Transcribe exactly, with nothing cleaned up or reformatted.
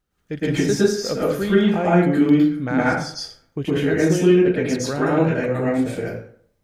It consists of three high-gooey masts, which are insulated against ground and ground fit.